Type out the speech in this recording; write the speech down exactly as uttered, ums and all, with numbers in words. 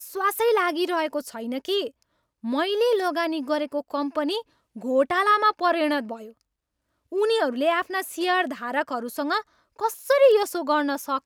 विश्वासै लागिरहेको छैन कि मैले लगानी गरेको कम्पनी घोटालामा परिणत भयो। उनीहरूले आफ्ना सेयरधारकहरूसँग कसरी यसो गर्न सक्थे?